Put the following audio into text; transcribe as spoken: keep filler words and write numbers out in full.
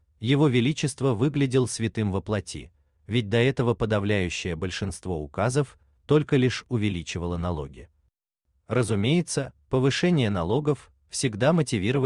Его Величество выглядел святым во плоти, ведь до этого подавляющее большинство указов только лишь увеличивало налоги. Разумеется, повышение налогов всегда мотивировали